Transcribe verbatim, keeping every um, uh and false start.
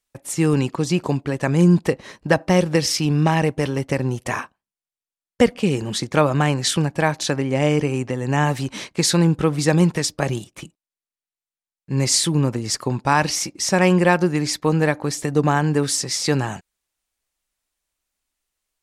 azioni così completamente da perdersi in mare per l'eternità? Perché non si trova mai nessuna traccia degli aerei e delle navi che sono improvvisamente spariti? Nessuno degli scomparsi sarà in grado di rispondere a queste domande ossessionanti.